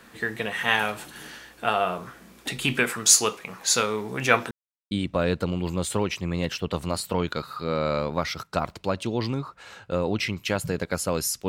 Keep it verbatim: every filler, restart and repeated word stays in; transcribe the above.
you're going to have um, to keep it from slipping. So jump. И поэтому нужно срочно менять что-то в настройках э, ваших карт платежных. Э, очень часто это касалось